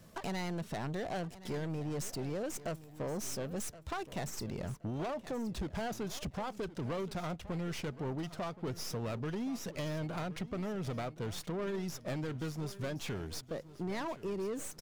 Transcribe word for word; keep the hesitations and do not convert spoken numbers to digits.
And I am the founder of Gear Media Studios, a full-service podcast studio. Welcome to Passage to Profit, the road to entrepreneurship, where we talk with celebrities and entrepreneurs about their stories and their business ventures. But now it is